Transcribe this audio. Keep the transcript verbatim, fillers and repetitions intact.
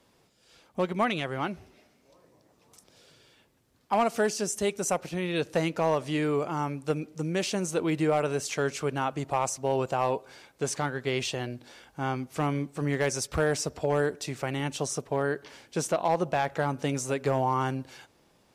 Well, good morning, everyone. I want to first just take this opportunity to thank all of you. Um, the, the missions that we do out of this church would not be possible without this congregation. Um, from, from your guys' prayer support to financial support, just to all the background things that go on.